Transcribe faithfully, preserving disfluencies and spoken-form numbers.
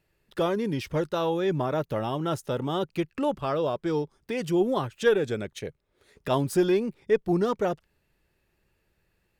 ભૂતકાળની નિષ્ફળતાઓએ મારા તણાવના સ્તરમાં કેટલો ફાળો આપ્યો તે જોવું આશ્ચર્યજનક છે. કાઉન્સેલિંગ એ પુનઃપ્રાપ્તિ